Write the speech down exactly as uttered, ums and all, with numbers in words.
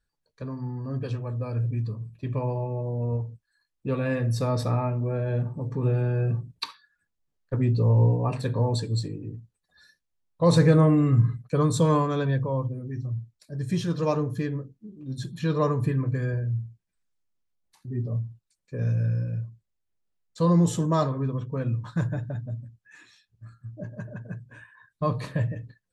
che non, non mi piace guardare, capito? Tipo violenza, sangue, oppure, capito, altre cose così. Cose che non, che non sono nelle mie corde, capito? È difficile trovare un film, difficile trovare un film che, capito? Che sono musulmano, capito per quello. Ok.